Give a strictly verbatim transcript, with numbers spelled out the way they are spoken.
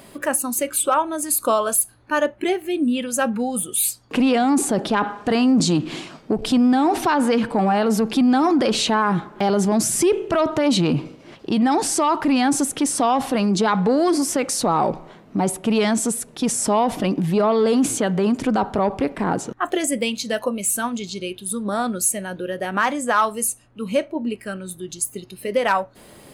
educação sexual nas escolas para prevenir os abusos. Criança que aprende o que não fazer com elas, o que não deixar, elas vão se proteger. E não só crianças que sofrem de abuso sexual, mas crianças que sofrem violência dentro da própria casa. A presidente da Comissão de Direitos Humanos, senadora Damares Alves, do Republicanos do Distrito Federal,